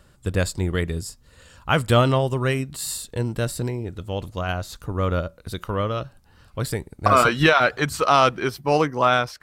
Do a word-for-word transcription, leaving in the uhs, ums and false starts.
the Destiny raid is. I've done all the raids in Destiny, the Vault of Glass, Kuroda. Is it Kuroda? I always think. No, uh, yeah, it's uh, it's Vault of Glass,